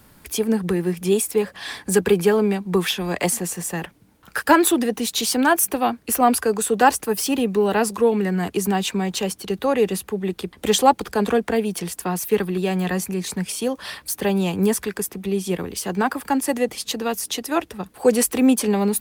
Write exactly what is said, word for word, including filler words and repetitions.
активных боевых действиях за пределами бывшего СССР. К концу две тысячи семнадцатого исламское государство в Сирии было разгромлено, и значимая часть территории республики пришла под контроль правительства, а сферы влияния различных сил в стране несколько стабилизировались. Однако в конце две тысячи двадцать четвёртого в ходе стремительного наступления